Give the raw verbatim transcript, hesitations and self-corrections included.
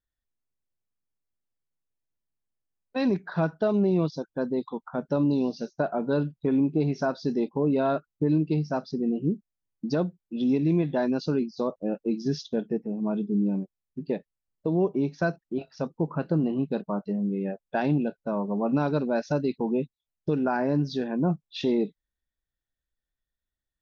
नहीं नहीं, खत्म नहीं हो सकता, देखो खत्म नहीं हो सकता अगर फिल्म के हिसाब से देखो, या फिल्म के हिसाब से भी नहीं। जब रियली में डायनासोर एग्जिस्ट करते थे हमारी दुनिया में, ठीक है, तो वो एक साथ एक सबको खत्म नहीं कर पाते होंगे यार, टाइम लगता होगा। वरना अगर वैसा देखोगे तो लायंस जो है ना, शेर,